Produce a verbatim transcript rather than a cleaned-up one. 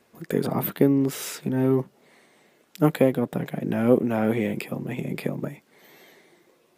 Like those Africans, you know. Okay, I got that guy. No, no, he ain't kill me, he ain't kill me.